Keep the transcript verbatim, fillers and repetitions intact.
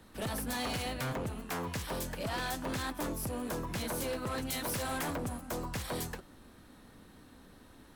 Красное вино, я одна танцую, мне сегодня все равно.